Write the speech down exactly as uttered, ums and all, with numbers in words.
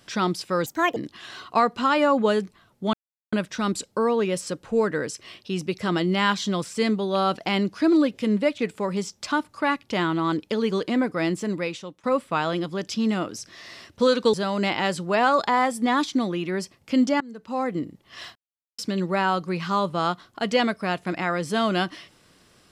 Trump's first pardon. Arpaio was one of Trump's earliest supporters. He's become a national symbol of and criminally convicted for his tough crackdown on illegal immigrants and racial profiling of Latinos. Political zone as well as national leaders condemned the pardon. Congressman Raul Grijalva, a Democrat from Arizona,